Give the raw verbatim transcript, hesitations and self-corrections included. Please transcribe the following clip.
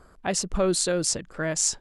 "I suppose so," said Chris.